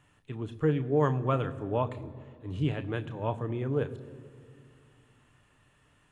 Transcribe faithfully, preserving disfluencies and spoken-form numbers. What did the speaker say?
It was pretty warm weather for walking, and he had meant to offer me a lift.